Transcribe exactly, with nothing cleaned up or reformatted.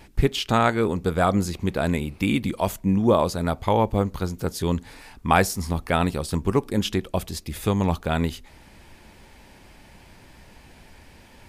Pitch-Tage und bewerben sich mit einer Idee, die oft nur aus einer PowerPoint-Präsentation, meistens noch gar nicht aus dem Produkt entsteht. Oft ist die Firma noch gar nicht